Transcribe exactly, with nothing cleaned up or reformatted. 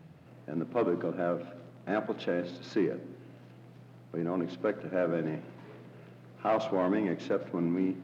and the public will have ample chance to see it. We don't expect to have any housewarming except when we